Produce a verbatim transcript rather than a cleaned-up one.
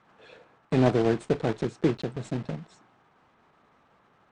In other words, the parts of speech of the sentence.